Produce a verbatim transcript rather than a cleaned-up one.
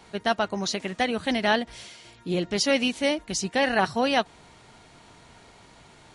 etapa como secretario general, y el P S O E dice que si cae Rajoy